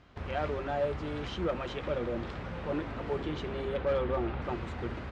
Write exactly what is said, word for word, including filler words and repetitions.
yaro na ya je shi ba ma shi ya ɓara ruwan, wani abokin shi ne ya ɓara ruwan kan kuskure.